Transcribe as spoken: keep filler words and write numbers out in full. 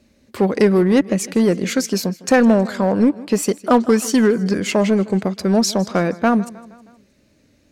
pour évoluer parce qu'il y a des choses qui sont tellement ancrées en nous que c'est impossible de changer nos comportements si on ne travaille pas.